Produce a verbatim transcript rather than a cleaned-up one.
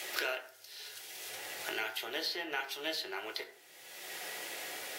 Got a notch on this end, notch on this end. I'm going to take